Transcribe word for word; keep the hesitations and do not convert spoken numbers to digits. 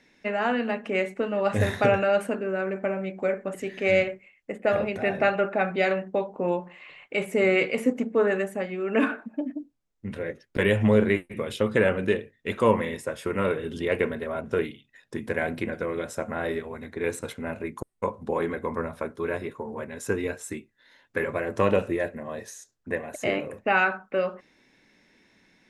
edad en la que esto no va a ser para nada saludable para mi cuerpo, así que estamos Total, intentando cambiar un poco ese, ese tipo de desayuno. re. Pero es muy rico. Yo generalmente es como mi desayuno del día que me levanto y estoy tranqui, no tengo que hacer nada y digo, bueno, quiero desayunar rico, voy y me compro unas facturas y es como, bueno, ese día sí. Pero para todos los días no es demasiado. Exacto.